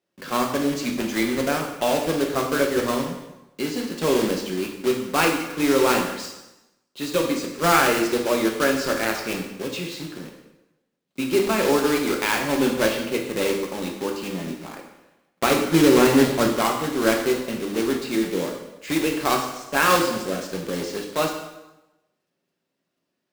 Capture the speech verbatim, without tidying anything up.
confidence you've been dreaming about, all from the comfort of your home, isn't a total mystery with Bite clear aligners. Just don't be surprised if all your friends start asking, what's your secret? Begin by ordering your at-home impression kit today for only fourteen ninety-five. Bite clear aligners are doctor-directed and delivered to your door. Treatment costs thousands less than braces, plus